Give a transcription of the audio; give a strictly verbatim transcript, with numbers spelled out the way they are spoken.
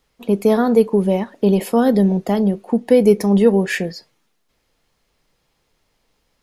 Les terrains découverts et les forêts de montagne coupées d'étendues rocheuses.